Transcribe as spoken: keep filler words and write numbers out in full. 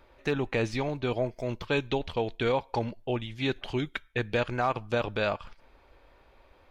C'était l'occasion de rencontrer d'autres auteurs comme Olivier Truc et Bernard Werber.